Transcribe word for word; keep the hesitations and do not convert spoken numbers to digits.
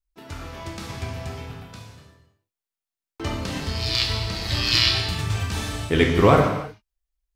Electroarc.